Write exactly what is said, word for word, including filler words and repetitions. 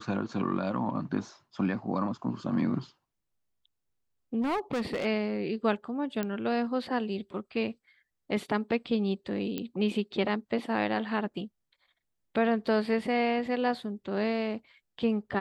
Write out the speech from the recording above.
usar el celular o antes solía jugar más con sus amigos? No, pues eh, igual como yo no lo dejo salir porque es tan pequeñito y ni siquiera empieza a ver al jardín. Pero entonces es el asunto de que en